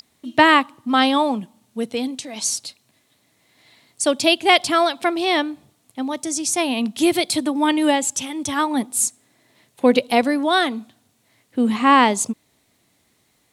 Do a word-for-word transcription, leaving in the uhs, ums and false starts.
back my own with interest. So take that talent from him, and what does he say? And give it to the one who has ten talents. For to everyone who has